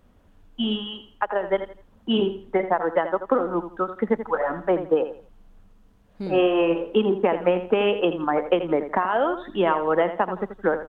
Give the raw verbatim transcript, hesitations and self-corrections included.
y a través del y desarrollando productos que se puedan vender. Hmm. Eh, inicialmente en, en mercados y ahora estamos explorando